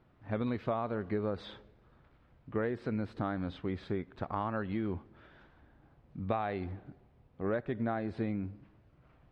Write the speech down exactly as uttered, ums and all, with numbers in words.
Heavenly Father, give us grace in this time as we seek to honor you by recognizing